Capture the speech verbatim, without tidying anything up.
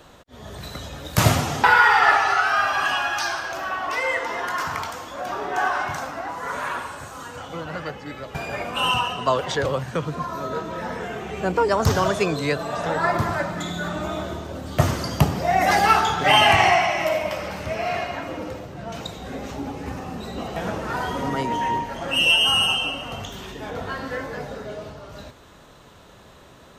About show. Nanti jangan sih dong singgit.